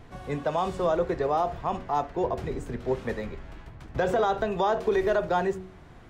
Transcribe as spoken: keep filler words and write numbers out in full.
इन तमाम सवालों के जवाब हम आपको अपनी इस रिपोर्ट में देंगे। दरअसल आतंकवाद को लेकर अफगानिस्तान